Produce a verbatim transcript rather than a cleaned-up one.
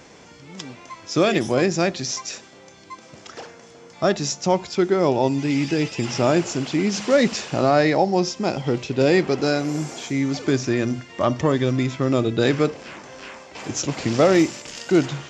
So anyways, I just... I just talked to a girl on the dating sites and she's great. And I almost met her today, but then she was busy and I'm probably going to meet her another day. But it's looking very good